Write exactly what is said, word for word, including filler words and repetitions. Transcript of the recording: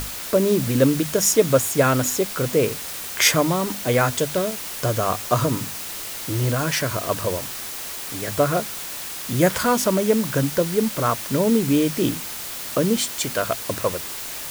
कम्पनीविलम्बितस्य बस्यानस्य कृते क्षमाम् अयाचत तदा अहं निराशः अभवम्, यतः यथासमयं गन्तव्यं प्राप्नोमि वेति अनिश्चितः अभवत्।